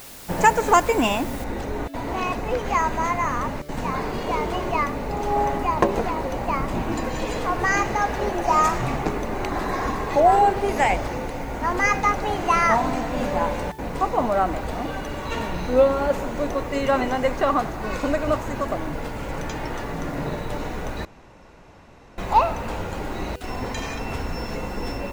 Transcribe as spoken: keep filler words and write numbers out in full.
ちゃんと座ってね。コーンピザや。トマトピザ。コーンピザ。パパもラーメンなの？うわー、すっごいこってりラーメン。なんでチャーハン作るの？こんだけお腹空いとったの？